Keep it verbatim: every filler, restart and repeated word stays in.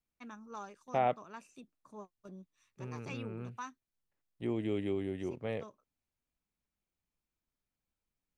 ได้มั้งร้อยคครับนโต๊ะละสิบคนอืก็น่าจะอยู่มอืมหรือปะอยู่อยู่อยู่อยู่อยู่ไม่สิบโต๊ะ